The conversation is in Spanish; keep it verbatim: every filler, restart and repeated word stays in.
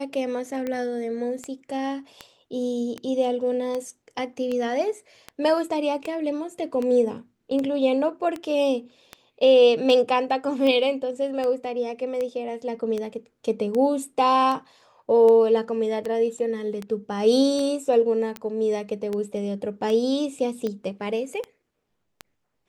que hemos hablado de música y, y de algunas actividades, me gustaría que hablemos de comida, incluyendo porque eh, me encanta comer, entonces me gustaría que me dijeras la comida que, que te gusta o la comida tradicional de tu país o alguna comida que te guste de otro país y así, ¿te parece?